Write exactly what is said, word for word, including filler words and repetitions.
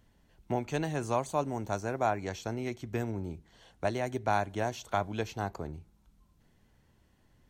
ممکنه هزار سال منتظر برگشتن یکی بمونی، ولی اگه برگشت قبولش نکنی.